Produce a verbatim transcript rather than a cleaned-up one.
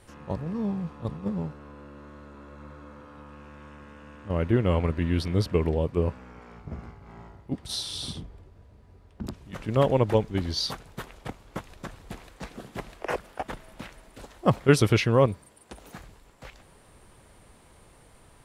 I don't know. I don't know. Oh, I do know I'm going to be using this boat a lot, though. Oops. You do not want to bump these. Oh, there's a fishing rod.